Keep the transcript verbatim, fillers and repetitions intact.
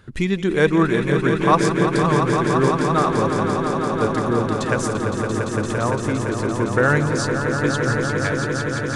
Repeated to Edward in every possible tone that the girl did not love him, that the girl detested him, his mentality, his overbearingness, his